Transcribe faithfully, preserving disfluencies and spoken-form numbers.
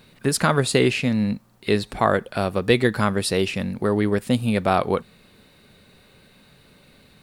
This conversation is part of a bigger conversation where we were thinking about what